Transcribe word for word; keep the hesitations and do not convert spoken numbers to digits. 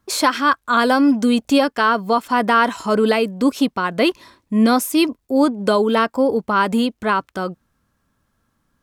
शाह आलम द्वितीयका वफादारहरूलाई दुखी पार्दै नसिब उद दौलाको उपाधि प्राप्त